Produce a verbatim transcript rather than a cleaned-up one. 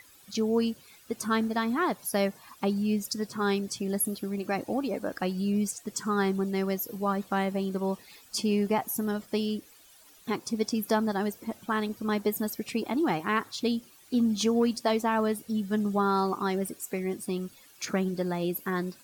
enjoy the time that I had. So I used the time to listen to a really great audiobook. I used the time when there was Wi-Fi available to get some of the activities done that I was p- planning for my business retreat anyway. I actually enjoyed those hours even while I was experiencing train delays and